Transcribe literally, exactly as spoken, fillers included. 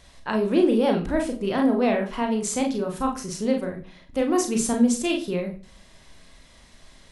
I really am perfectly unaware of having sent you a fox's liver. There must be some mistake here.